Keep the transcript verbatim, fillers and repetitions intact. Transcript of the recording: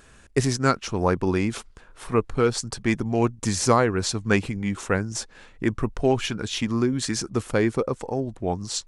It is natural, I believe, for a person to be the more desirous of making new friends, in proportion as she loses the favour of old ones.